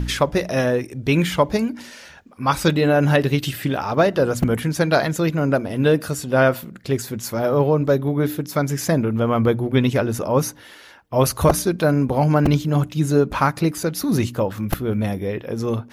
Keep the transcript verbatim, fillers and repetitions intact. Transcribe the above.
Shopping, äh, Bing Shopping, machst du dir dann halt richtig viel Arbeit, da das Merchant Center einzurichten und am Ende kriegst du da Klicks für zwei Euro und bei Google für zwanzig Cent. Und wenn man bei Google nicht alles aus auskostet, dann braucht man nicht noch diese paar Klicks dazu sich kaufen für mehr Geld. Also